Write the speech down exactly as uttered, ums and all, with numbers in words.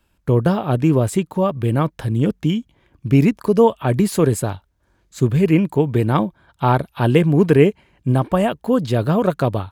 ᱴᱚᱰᱟ ᱟᱹᱫᱤᱵᱟᱹᱥᱤ ᱠᱚᱣᱟᱜ ᱵᱮᱱᱟᱣ ᱛᱷᱟᱹᱱᱤᱭᱚ ᱛᱤ ᱵᱤᱨᱤᱫ ᱠᱚᱫᱚ ᱟᱹᱰᱤ ᱥᱚᱨᱮᱥᱟ, ᱥᱩᱵᱷᱮᱨᱤᱱ ᱠᱚ ᱵᱮᱱᱟᱣᱟ ᱟᱨ ᱟᱞᱮ ᱢᱩᱫᱽᱨᱮ ᱱᱟᱯᱟᱭᱟᱜ ᱠᱚ ᱡᱟᱜᱟᱣ ᱨᱟᱠᱟᱵᱟ ᱾